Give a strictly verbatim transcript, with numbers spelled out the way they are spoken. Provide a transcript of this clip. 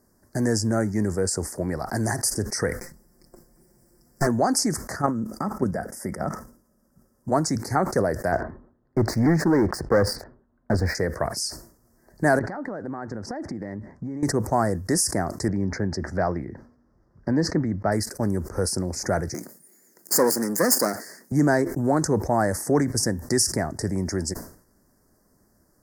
And there's no universal formula. And that's the trick. And once you've come up with that figure, once you calculate that, it's usually expressed as a share price. Now, to calculate the margin of safety then, you need to apply a discount to the intrinsic value. And this can be based on your personal strategy. So as an investor, you may want to apply a forty percent discount to the intrinsic